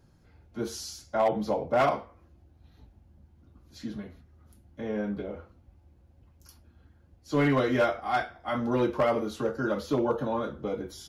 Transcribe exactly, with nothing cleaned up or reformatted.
this album's all about. Excuse me. And uh, so anyway, yeah, I, I'm really proud of this record. I'm still working on it, but it's